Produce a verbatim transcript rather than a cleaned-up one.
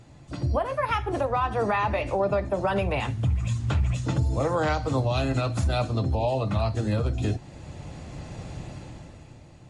Whatever happened to the Roger Rabbit or like the, the Running Man? Whatever happened to lining up, snapping the ball, and knocking the other kid?